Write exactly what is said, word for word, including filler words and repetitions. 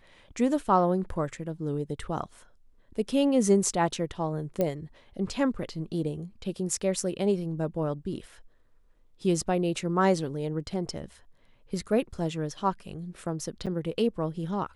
drew the following portrait of Louis the Twelfth. The king is in stature tall and thin, and temperate in eating, taking scarcely anything but boiled beef. He is by nature miserly and retentive. His great pleasure is hawking, and from September to April he hawks.